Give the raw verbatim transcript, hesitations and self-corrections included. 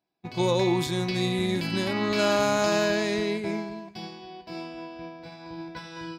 close in the evening light.